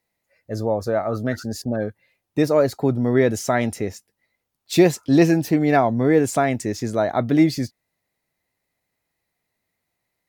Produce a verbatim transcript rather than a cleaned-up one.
as well. So I was mentioning Snow. This artist called Maria the Scientist. Just listen to me now. Maria the Scientist. She's like, I believe she's